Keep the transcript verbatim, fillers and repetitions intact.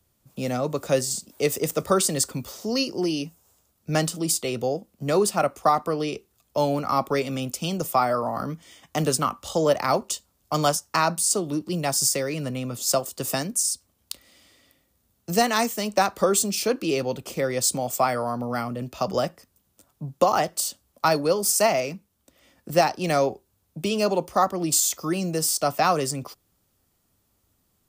you know, because if, if the person is completely mentally stable, knows how to properly own, operate, and maintain the firearm, and does not pull it out unless absolutely necessary in the name of self-defense, then I think that person should be able to carry a small firearm around in public. But I will say that, you know, being able to properly screen this stuff out is incredible.